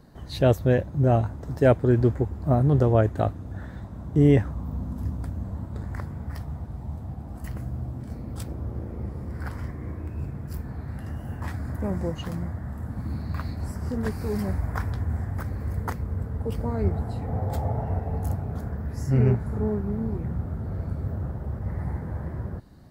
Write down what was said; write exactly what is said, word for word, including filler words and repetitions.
Зараз ми, да, тут я пройду по... А, ну давай так. І... О боже мой. Скелетони копають. Всі mm-hmm. крові.